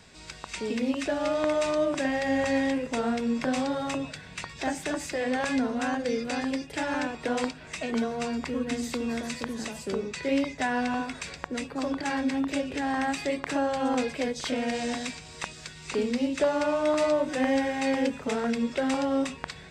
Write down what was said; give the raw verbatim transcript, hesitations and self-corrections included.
Finito ver quando questa sera non arriva il tratto e non ho più nessuna scusa stupida, non conta neanche il traffico che c'è. Dimmi dove, quando